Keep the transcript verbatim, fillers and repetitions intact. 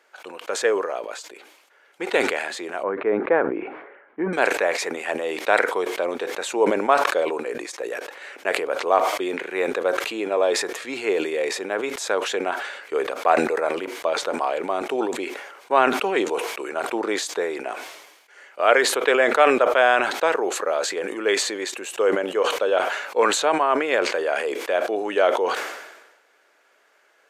tunnusta seuraavasti. Mitenkähän siinä oikein kävi? Ymmärtääkseni hän ei tarkoittanut, että Suomen matkailun edistäjät näkevät Lappiin rientävät kiinalaiset viheliäisenä vitsauksena, joita Pandoran lippaasta maailmaan tulvi, vaan toivottuina turisteina. Aristoteleen kantapään tarufraasien yleissivistystoimen johtaja on samaa mieltä ja heittää puhujaa kohti.